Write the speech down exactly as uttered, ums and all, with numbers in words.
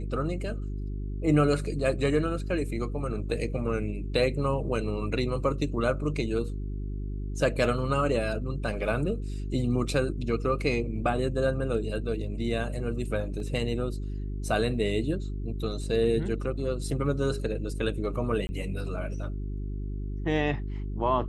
electrónica. Y no los, ya, ya yo no los califico como en un te- como en techno o en un ritmo en particular porque ellos sacaron una variedad de álbum tan grande y muchas, yo creo que varias de las melodías de hoy en día en los diferentes géneros salen de ellos. Entonces Ujú. yo creo que yo simplemente los, cali- los califico como leyendas, la verdad. Eh, bueno,